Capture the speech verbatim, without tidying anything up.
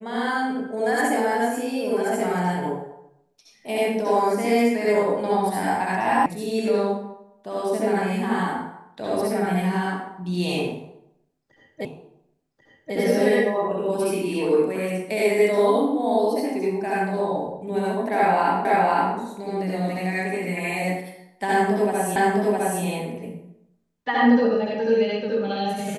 una semana sí, una semana no. Entonces, pero no, o sea, acá tranquilo, todo se maneja, todo se maneja bien. Eso es lo, lo positivo. Y pues, eh, de todos modos, estoy buscando nuevos trabajos, trabajos donde no tenga que tener tanto, paci- tanto paciente. Tanto contacto directo con la